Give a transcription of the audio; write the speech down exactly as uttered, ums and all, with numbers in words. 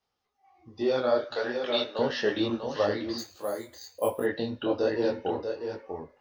There are currently no scheduled flights operating to the airport.